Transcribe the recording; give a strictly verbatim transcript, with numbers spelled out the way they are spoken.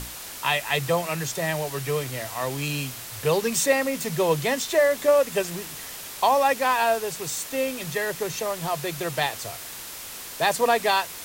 I, I don't understand what we're doing here. Are we building Sammy to go against Jericho? Because we, all I got out of this was Sting and Jericho showing how big their bats are. That's what I got.